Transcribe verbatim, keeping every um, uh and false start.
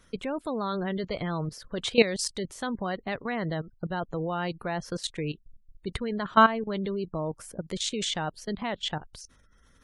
He drove along under the elms, which here stood somewhat at random about the wide grassless street, between the high windowy bulks of the shoe shops and hat shops.